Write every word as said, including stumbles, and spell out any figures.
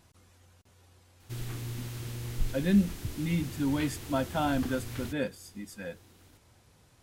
I didn't need to waste my time just for this, he said.